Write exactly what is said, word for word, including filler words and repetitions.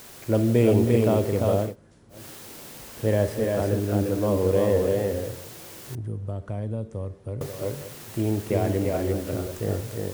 लंबे इंतजार के बाद फिर ऐसे आलिम जमा हो रहे हैं जो बाकायदा तौर पर दीन के आलिम आलिम बनाते हैं।